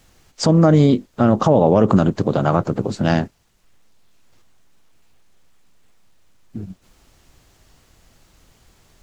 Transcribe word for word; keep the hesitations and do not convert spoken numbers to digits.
そんなに、あの、川が悪くなるってことはなかったってことですね。うん